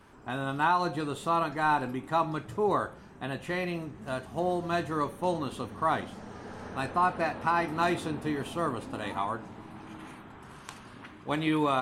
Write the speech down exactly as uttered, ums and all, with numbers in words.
and in the knowledge of the Son of God, and become mature, and attaining a whole measure of fullness of Christ. And I thought that tied nice into your service today, Howard. When you uh,